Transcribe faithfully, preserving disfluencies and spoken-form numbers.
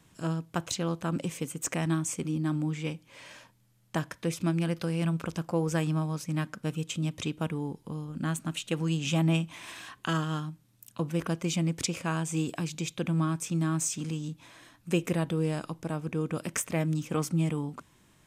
patřilo tam i fyzické násilí na muži. Tak to jsme měli, to je jenom pro takovou zajímavost, jinak ve většině případů nás navštěvují ženy a obvykle ty ženy přichází, až když to domácí násilí vygraduje opravdu do extrémních rozměrů.